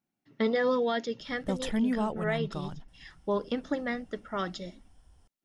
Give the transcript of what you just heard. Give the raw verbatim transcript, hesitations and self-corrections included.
Another water company, Incorporated will implement the project.